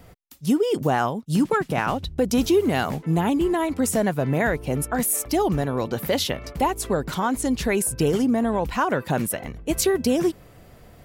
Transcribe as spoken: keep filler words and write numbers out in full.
You eat well, you work out, but did you know ninety-nine percent of Americans are still mineral deficient? That's where Concentrate's Daily Mineral Powder comes in. It's your daily